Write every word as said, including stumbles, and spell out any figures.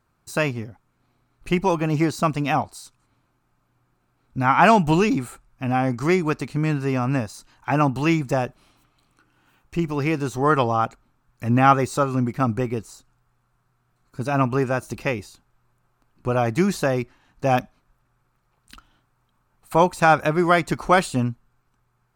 say here. People are going to hear something else. Now, I don't believe, and I agree with the community on this, I don't believe that people hear this word a lot and now they suddenly become bigots, because I don't believe that's the case. But I do say that folks have every right to question